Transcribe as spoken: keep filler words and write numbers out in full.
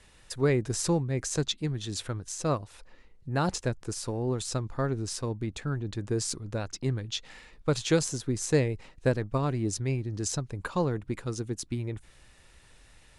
this way the soul makes such images from itself, not that the soul or some part of the soul be turned into this or that image, but just as we say that a body is made into something colored because of its being in